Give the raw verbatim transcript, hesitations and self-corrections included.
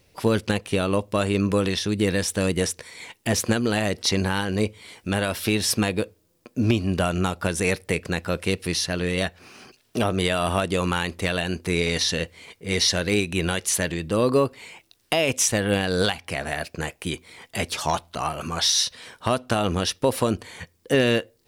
volt neki a Lopahimból, és úgy érezte, hogy ezt, ezt nem lehet csinálni, mert a Fierce meg mindannak az értéknek a képviselője, ami a hagyományt jelenti, és, és a régi nagyszerű dolgok, egyszerűen lekevert neki egy hatalmas, hatalmas pofon.